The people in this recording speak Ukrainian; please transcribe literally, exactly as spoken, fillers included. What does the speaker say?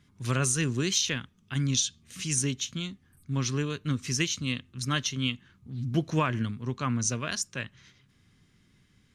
в рази вища, аніж фізичні, можливо, ну, фізичні в значенні в буквальному руками завести